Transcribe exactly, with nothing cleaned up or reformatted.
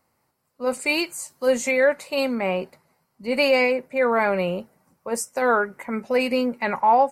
Laffite's Ligier teammate Didier Pironi was third, completing an all